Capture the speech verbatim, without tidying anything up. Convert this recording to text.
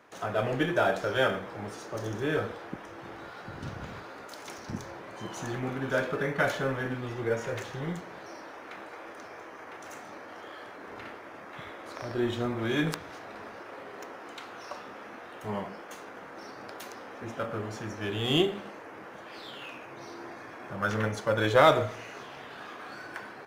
A da mobilidade, tá vendo? Como vocês podem ver, ó. Eu preciso de mobilidade para estar encaixando ele nos lugares certinho. Esquadrejando ele. Ó. Não sei se dá para vocês verem aí. Tá mais ou menos esquadrejado.